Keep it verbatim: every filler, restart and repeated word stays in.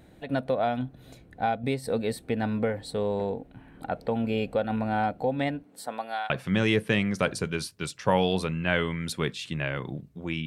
na to ang uh, base og S P number. So atong gi-kuan ang mga comment sa mga like familiar things, like so there's there's trolls and gnomes, which you know we